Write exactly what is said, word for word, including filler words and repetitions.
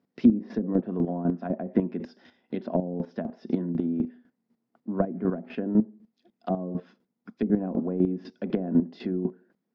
piece similar to the wands. I, I think it's it's all steps in the right direction of figuring out ways, again, to